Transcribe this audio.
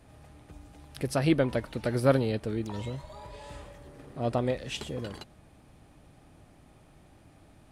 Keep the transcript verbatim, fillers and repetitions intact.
Keď sa hýbem, tak to tak zrnie, je to vidno, že? Ale tam je ešte jeden.